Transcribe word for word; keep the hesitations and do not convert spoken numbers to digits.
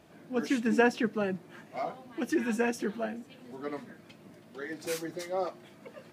What's your disaster plan? Huh? What's your disaster plan? We're going to raise everything up.